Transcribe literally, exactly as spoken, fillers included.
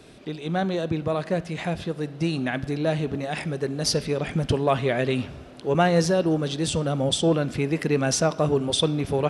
للإمام أبي البركات حافظ الدين عبد الله بن أحمد النسفي رحمة الله عليه. وما يزال مجلسنا موصولا في ذكر ما ساقه المصنف